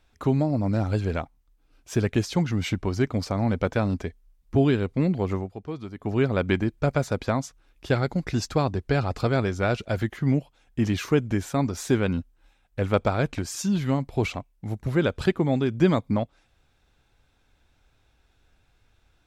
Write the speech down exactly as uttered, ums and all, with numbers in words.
Comment on en est arrivé là ? C'est la question que je me suis posée concernant les paternités. Pour y répondre, je vous propose de découvrir la B D Papa Sapiens, qui raconte l'histoire des pères à travers les âges avec humour et les chouettes dessins de Sévanie. Elle va paraître le six juin prochain. Vous pouvez la précommander dès maintenant.